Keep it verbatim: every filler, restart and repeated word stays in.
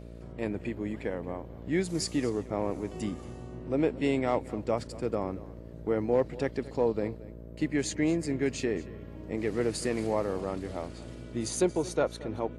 and the people you care about. Use mosquito repellent with D. Limit being out from dusk to dawn. Wear more protective clothing. Keep your screens in good shape, and get rid of standing water around your house. These simple steps can help